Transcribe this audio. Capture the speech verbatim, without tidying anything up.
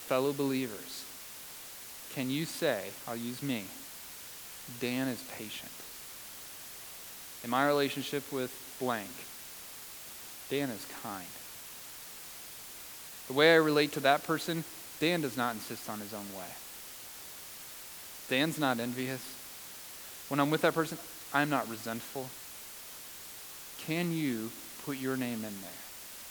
fellow believers, can you say, I'll use me, Dan is patient. In my relationship with blank, Dan is kind. The way I relate to that person, Dan does not insist on his own way. Dan's not envious. When I'm with that person, I'm not resentful. Can you put your name in there?